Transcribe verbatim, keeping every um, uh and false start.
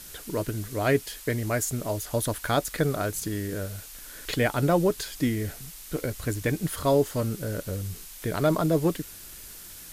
Robin Wright werden die meisten aus House of Cards kennen als die äh, Claire Underwood, die äh, Präsidentenfrau von äh, äh, den anderen Underwood.